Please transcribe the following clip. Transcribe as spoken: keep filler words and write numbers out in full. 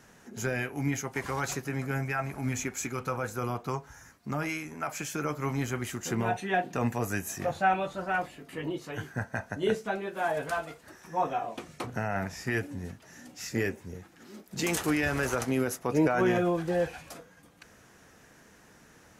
że umiesz opiekować się tymi gołębiami, umiesz je przygotować do lotu. No i na przyszły rok również, żebyś utrzymał to znaczy ja tą pozycję. To samo co zawsze, pszenica i nic tam nie daje, żadnych woda. O. A, świetnie, świetnie. Dziękujemy za miłe spotkanie. Dziękuję również.